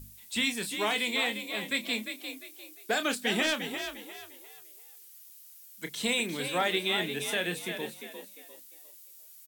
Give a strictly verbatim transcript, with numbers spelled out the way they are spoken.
Jesus, Jesus riding, riding in and thinking, thinking, thinking, that must be that him. Must be him. The king, the king was riding was in riding to set his people free.